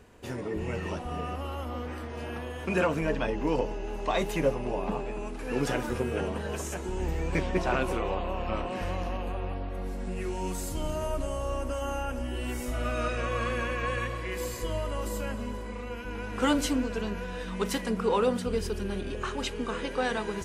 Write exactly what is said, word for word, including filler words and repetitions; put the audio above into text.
이상이 너무 궁금할 것 같아. 혼자라고 생각하지 말고 파이팅이다 손모아. 너무 잘했어 손모아. 자랑스러워. 어. 그런 친구들은 어쨌든 그 어려움 속에서도 난 이 하고 싶은 거 할 거야 라고 해서